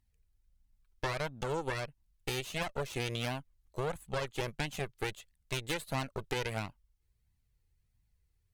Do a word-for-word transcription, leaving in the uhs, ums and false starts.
ਭਾਰਤ ਦੋ ਵਾਰ Asia Oceania korfball championship ਵਿੱਚ ਤੀਜੇ ਸਥਾਨ ਉੱਤੇ ਰਿਹਾ।